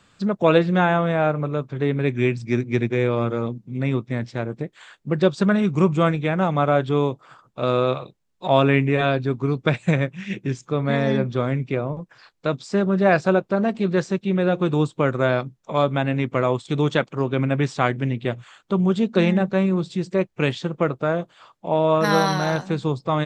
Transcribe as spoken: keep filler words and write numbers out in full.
जब मैं कॉलेज में आया हूँ यार, मतलब थोड़े मेरे ग्रेड्स गिर गिर गए और अ, नहीं उतने अच्छे आ रहे थे। बट जब से मैंने ये ग्रुप ज्वाइन किया ना, हमारा जो ऑल इंडिया जो ग्रुप है इसको मैं हम्म। जब ज्वाइन किया हूँ, तब से मुझे ऐसा लगता है ना कि जैसे कि मेरा कोई दोस्त पढ़ रहा है और मैंने नहीं पढ़ा, उसके दो चैप्टर हो गए, मैंने अभी स्टार्ट भी नहीं किया, तो मुझे कहीं ना हम्म। कहीं उस चीज का एक प्रेशर पड़ता है। और मैं फिर हाँ। सोचता हूँ